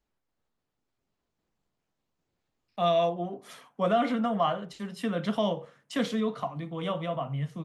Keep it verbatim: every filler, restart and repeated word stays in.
呃，我我当时弄完了，就是去了之后，确实有考虑过要不要把民宿